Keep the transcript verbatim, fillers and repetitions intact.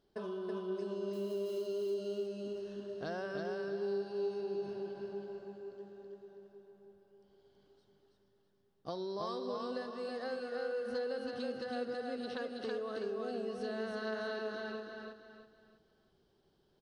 الله الذي أنزل الكتاب بالحق والميزان